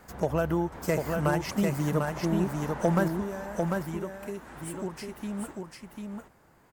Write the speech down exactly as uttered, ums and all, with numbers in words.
z pohledu těch mléčných výrobků omezuje výrobky s určitým, s určitým